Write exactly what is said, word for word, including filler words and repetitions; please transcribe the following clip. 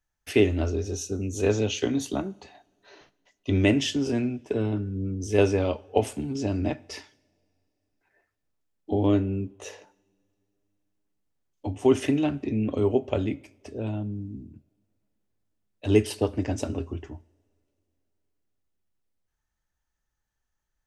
Empfehlen. Also, es ist 'n sehr, sehr schönes Land. Die Menschen sind, ähm, sehr, sehr offen, sehr nett. Und obwohl Finnland in Europa liegt, ähm erlebst du dort 'ne ganz andere Kultur.